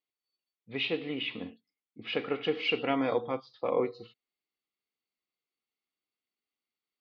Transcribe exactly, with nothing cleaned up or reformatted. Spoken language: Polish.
Wysiedliśmy i przekroczywszy bramę opactwa ojców